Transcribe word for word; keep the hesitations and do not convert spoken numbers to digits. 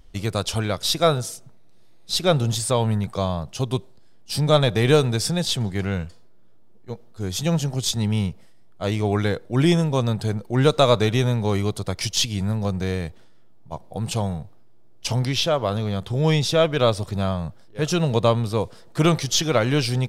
이게 다 전략, 시간 시간 눈치 싸움이니까 저도 중간에 내렸는데 스네치 무게를 그 신영진 코치님이 아 이거 원래 올리는 거는 된, 올렸다가 내리는 거 이것도 다 규칙이 있는 건데 막 엄청 정규 시합 아니고 그냥 동호인 시합이라서 그냥 해주는 거다 하면서 그런 규칙을 알려주니까